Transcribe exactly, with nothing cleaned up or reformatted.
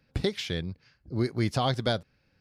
depiction. We, we talked about